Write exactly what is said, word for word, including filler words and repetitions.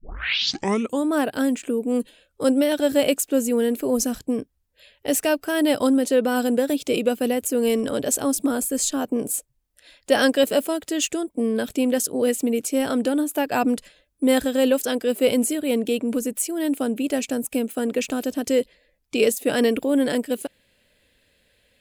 Omar einschlugen und mehrere Explosionen verursachten. Es gab keine unmittelbaren Berichte über Verletzungen und das Ausmaß des Schadens. Der Angriff erfolgte Stunden, nachdem das U S-Militär am Donnerstagabend mehrere Luftangriffe in Syrien gegen Positionen von Widerstandskämpfern gestartet hatte, die es für einen Drohnenangriff